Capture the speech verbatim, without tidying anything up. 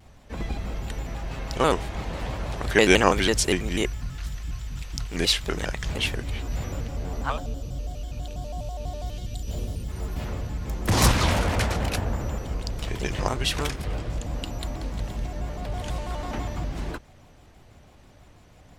Oh. Okay, den habe ich jetzt irgendwie nicht bemerkt, nicht wirklich. Okay, den habe ich mal.